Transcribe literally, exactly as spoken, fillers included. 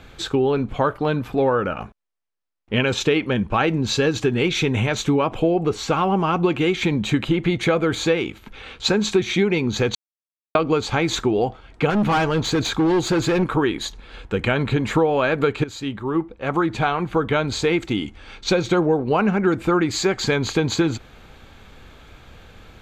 School in Parkland, Florida. In a statement, Biden says the nation has to uphold the solemn obligation to keep each other safe. Since the shootings at Douglas High School, gun violence at schools has increased. The gun control advocacy group Everytown for Gun Safety says there were one hundred thirty-six instances